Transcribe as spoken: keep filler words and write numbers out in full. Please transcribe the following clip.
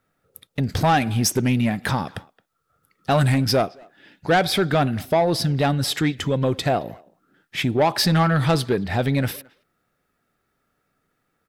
implying he's the maniac cop. Ellen hangs up, grabs her gun, and follows him down the street to a motel. She walks in on her husband having an affair.